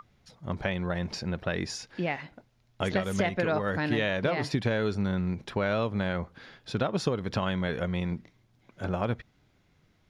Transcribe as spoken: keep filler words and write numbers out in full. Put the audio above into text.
I'm paying rent in the place. Yeah. I got to make it, it work. Kind of, yeah, that yeah. was two thousand twelve now. So that was sort of a time, I, I mean, a lot of people